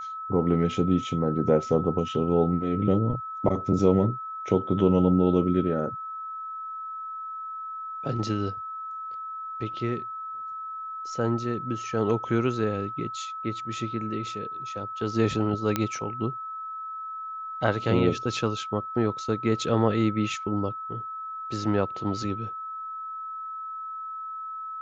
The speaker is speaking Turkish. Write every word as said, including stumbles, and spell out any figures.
problem yaşadığı için bence derslerde başarılı olmayabilir ama baktığın zaman çok da donanımlı olabilir yani. Bence de. Peki sence biz şu an okuyoruz ya, geç geç bir şekilde işe şey yapacağız. Yaşımız da geç oldu. Erken yaşta Evet. çalışmak mı yoksa geç ama iyi bir iş bulmak mı? Bizim yaptığımız gibi.